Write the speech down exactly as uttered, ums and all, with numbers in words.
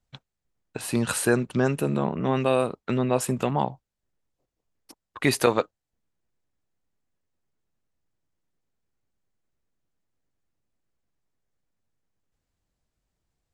Assim, recentemente não, não anda, não anda assim tão mal. Porque isto houve-